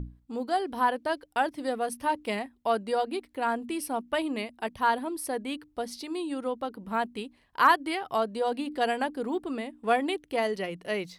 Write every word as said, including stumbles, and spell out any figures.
मुगल भारतक अर्थव्यवस्थाकेँ औद्योगिक क्रान्तिसँ पहिने अठारहम सदीक पश्चिमी यूरोपक भाँति आद्य औद्योगीकरणक रूपमे वर्णित कयल जाइत अछि।